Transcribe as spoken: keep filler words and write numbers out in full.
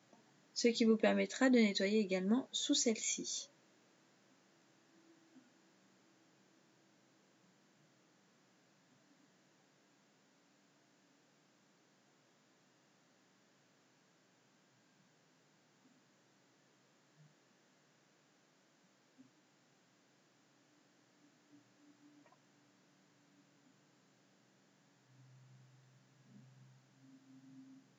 ce qui vous permettra de nettoyer également sous celle-ci.